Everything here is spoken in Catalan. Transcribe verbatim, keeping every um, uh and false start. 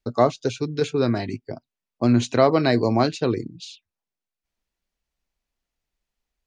la costa sud de Sud-amèrica, on es troba en aiguamolls salins.